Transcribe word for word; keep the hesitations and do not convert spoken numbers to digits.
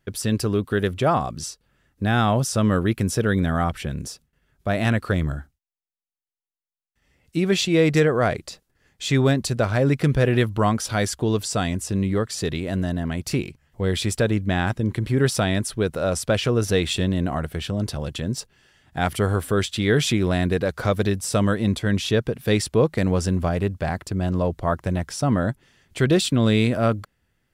into lucrative jobs. Now, some are reconsidering their options. By Anna Kramer. Eva Chier did it right. She went to the highly competitive Bronx High School of Science in New York City and then M I T, where she studied math and computer science with a specialization in artificial intelligence. After her first year, she landed a coveted summer internship at Facebook and was invited back to Menlo Park the next summer, traditionally a